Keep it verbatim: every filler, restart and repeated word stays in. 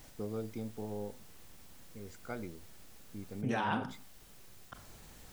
todo el tiempo es cálido y también ya. En la noche.